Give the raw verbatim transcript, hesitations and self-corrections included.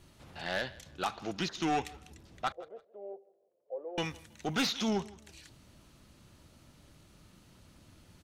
Hä? Lack, wo bist du? Lack, wo bist du? Hallo? Wo bist du?